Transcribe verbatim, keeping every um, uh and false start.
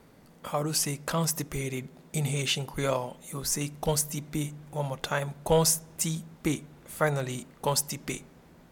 How to say constipated in Haitian Creole? You say constipé. One more time, constipé. Finally, constipé.